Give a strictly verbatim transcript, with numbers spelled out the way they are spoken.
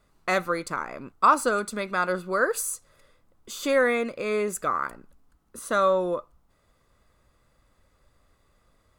Every time. Also, to make matters worse, Sharon is gone. So